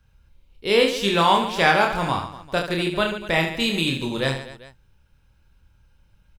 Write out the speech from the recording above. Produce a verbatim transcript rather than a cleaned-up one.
एह् शिल्लाँग शैह्‌रा थमां तकरीबन पैंती मील दूर ऐ।